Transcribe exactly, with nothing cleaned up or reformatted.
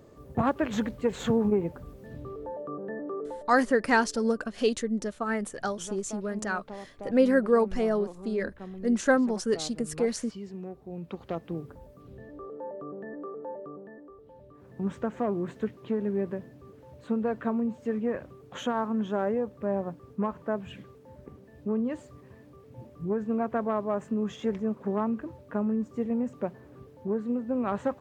батыр жігіттер шығу керек. Arthur cast a look of hatred and defiance at Elsie as he went out that made her grow pale with fear, then tremble so that she could scarcely... Мұстафа өстіріп келіп еді. Сонда коммунистерге құшағын жайып, баяғы мақтап жүр. Онес, өзінің ата-бабасын осы жерден қуған кім? Коммунистер емес па? Өзіміздің аса